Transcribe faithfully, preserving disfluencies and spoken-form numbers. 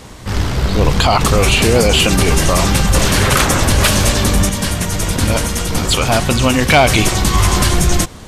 There's a little cockroach here, that shouldn't be a problem. Yep, that's what happens when you're cocky.